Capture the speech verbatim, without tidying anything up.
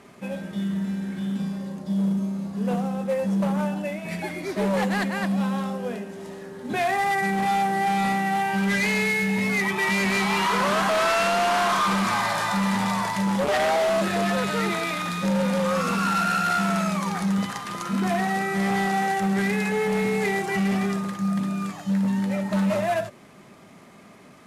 Love is finally showing my way. Marry me. Marry me. If I ever